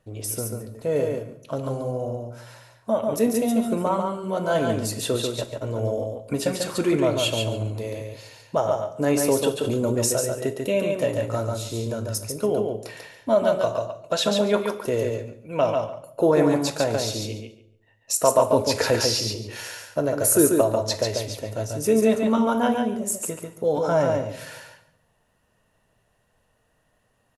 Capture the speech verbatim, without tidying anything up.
に住んでて、あの、まあ、全然不満はないんですよ、正直。あの、めちゃめちゃ古いマンションで、まあ、内装ちょっとリノベされてて、みたいな感じなんですけど、まあ、なんか、場所も良くて、まあ、公園も近いし、スタバも近いし、まあ、なんかスーパーも近いし、みたいな感じで、全然不満はないんですけど、はい。